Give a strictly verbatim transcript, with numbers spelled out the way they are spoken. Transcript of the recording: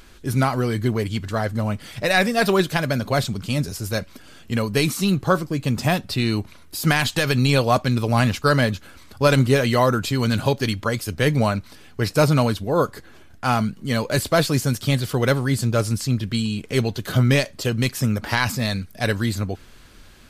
is not really a good way to keep a drive going. And I think that's always kind of been the question with Kansas, is that, you know, they seem perfectly content to smash Devin Neal up into the line of scrimmage, let him get a yard or two, and then hope that he breaks a big one, which doesn't always work. Um, you know, especially since Kansas, for whatever reason, doesn't seem to be able to commit to mixing the pass in at a reasonable.